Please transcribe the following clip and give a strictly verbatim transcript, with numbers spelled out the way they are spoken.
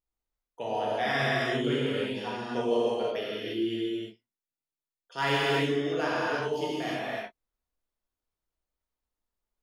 ก่อนหน้านี้ก็ยังทำตัวปกติดีใครจะไปรู้ล่ะว่าเขาคิดแบบ